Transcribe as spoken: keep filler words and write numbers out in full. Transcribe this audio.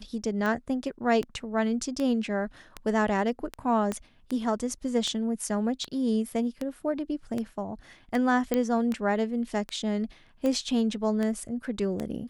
he did not think it right to run into danger without adequate cause, he held his position with so much ease that he could afford to be playful and laugh at his own dread of infection, his changeableness and credulity.